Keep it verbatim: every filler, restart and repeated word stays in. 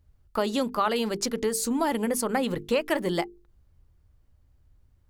கையும் காலையும் வச்சுக்கிட்டு சும்மா இருங்கன்னு சொன்னா இவர் கேக்குறது இல்ல.